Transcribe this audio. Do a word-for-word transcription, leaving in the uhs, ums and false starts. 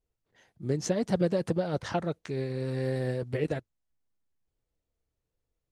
من ساعتها بدأت بقى اتحرك آه، بعيد عن